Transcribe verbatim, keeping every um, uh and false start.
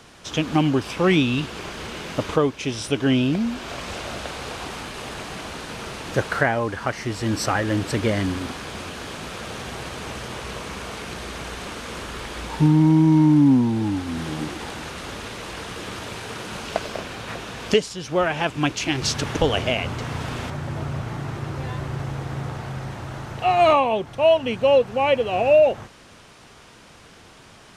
Contestant number three approaches the green. The crowd hushes in silence again. Ooh. This is where I have my chance to pull ahead. Oh, totally goes wide of the hole.